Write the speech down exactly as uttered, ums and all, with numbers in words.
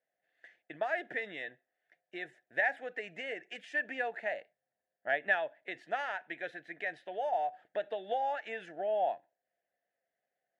In my opinion, if that's what they did, it should be okay. Right? Now, it's not because it's against the law, but the law is wrong.